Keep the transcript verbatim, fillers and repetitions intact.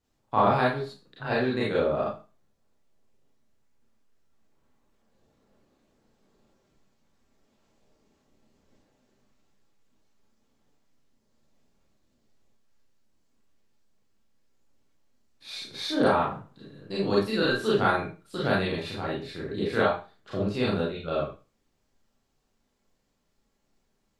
好像还是还是那个是是啊，那个我记得四川四川那边吃法也是也是啊，重庆的那个